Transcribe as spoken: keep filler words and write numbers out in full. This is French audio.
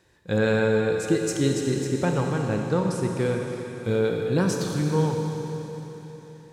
Euh, ce qui est, ce qui est, ce qui est, ce qui est pas normal là-dedans, c'est que euh, l'instrument